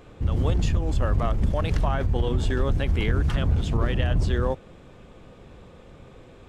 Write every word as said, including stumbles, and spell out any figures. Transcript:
The wind chills are about twenty-five below zero. I think the air temp is right at zero.